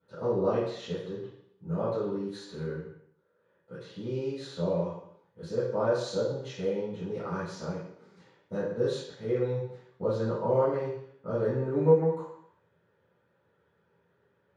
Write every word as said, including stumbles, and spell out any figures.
A light shifted, not a leaf stirred, but he saw, as if by a sudden change in the eyesight, that this paling was an army of innumerable